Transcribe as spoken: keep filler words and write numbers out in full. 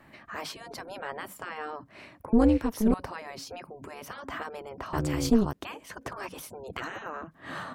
아쉬운 점이 많았어요. 굿모닝 팝스로 더 열심히 공부해서 다음에는 더 자신 있게 소통하겠습니다.